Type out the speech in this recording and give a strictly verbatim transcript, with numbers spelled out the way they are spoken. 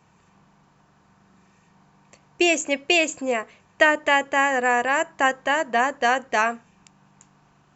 песня песня та та та ра ра та та да да да